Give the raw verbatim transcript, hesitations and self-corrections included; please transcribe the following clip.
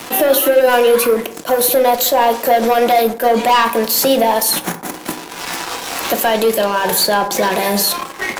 First video on YouTube, posting it so I could one day go back and see this. If I do get a lot of subs, that is.